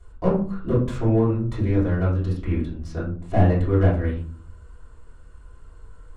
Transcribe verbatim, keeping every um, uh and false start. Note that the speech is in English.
Oak looked from one to the other of the disputants, and fell into a reverie.